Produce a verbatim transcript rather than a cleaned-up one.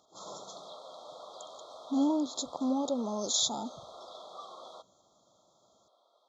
мультик море малыша